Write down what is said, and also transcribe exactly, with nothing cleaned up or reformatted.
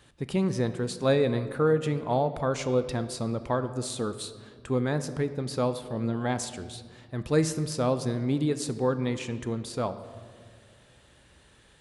The king's interest lay in encouraging all partial attempts on the part of the serfs to emancipate themselves from their masters and place themselves in immediate subordination to himself.